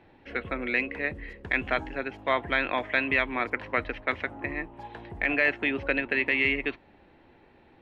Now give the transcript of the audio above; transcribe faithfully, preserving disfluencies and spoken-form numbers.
Description में link है। And साथ ही साथ इसको ऑफलाइन ऑफलाइन भी आप मार्केट से परचेस कर सकते हैं। एंड गाइस इसको यूज़ करने का तरीका यही है कि